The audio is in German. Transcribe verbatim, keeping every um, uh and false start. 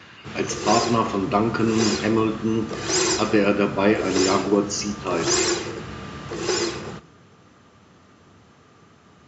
Als Partner von Duncan Hamilton hatte er dabei ein Jaguar C-Type.